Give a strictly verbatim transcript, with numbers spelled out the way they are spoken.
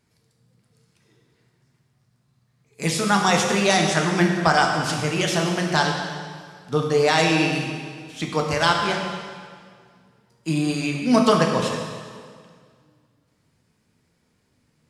Es una maestría en salud para consejería de salud mental, donde hay psicoterapia y un montón de cosas.